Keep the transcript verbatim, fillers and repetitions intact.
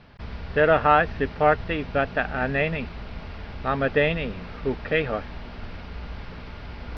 Derahai siparti vata aneni, lamadeni, hukeha.